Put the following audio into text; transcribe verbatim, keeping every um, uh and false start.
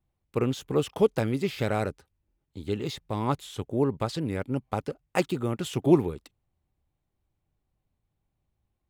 Principles کھوٚت تمہ وز شرارت ییٚلہ أسۍ پانژھ سکول بسہٕ نیرنہٕ پتہٕ اکہ گٲنٛٹہٕ سکول وٲتۍ۔